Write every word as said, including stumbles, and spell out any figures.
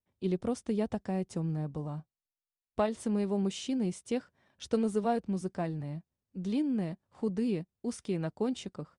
Или просто я такая темная была? Пальцы моего мужчины из тех, что называют музыкальные, длинные, худые, узкие на кончиках,